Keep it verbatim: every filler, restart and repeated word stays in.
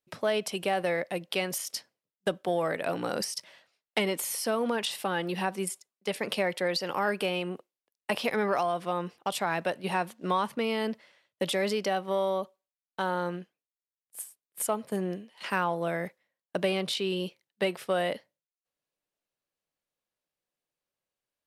play together against the board almost. And it's so much fun. You have these different characters in our game. I can't remember all of them. I'll try, but you have Mothman, the Jersey Devil, um, something Howler, a Banshee, Bigfoot.